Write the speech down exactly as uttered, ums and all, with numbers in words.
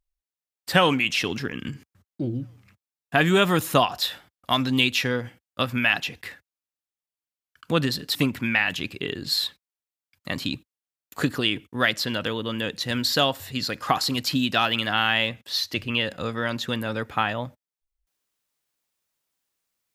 Tell me, children, Ooh. have you ever thought on the nature of magic? What does it think magic is? And he quickly writes another little note to himself. He's like crossing a T, dotting an I, sticking it over onto another pile.